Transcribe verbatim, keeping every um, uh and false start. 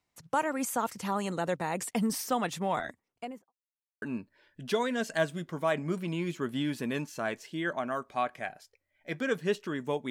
buttery soft Italian leather bags, and so much more. And it's Join us as we provide movie news, reviews, and insights here on our podcast. A bit of history of what we